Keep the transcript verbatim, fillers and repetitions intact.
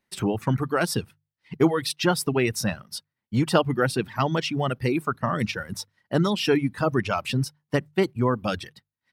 tool from Progressive. It works just the way it sounds. You tell Progressive how much you want to pay for car insurance, and they'll show you coverage options that fit your budget.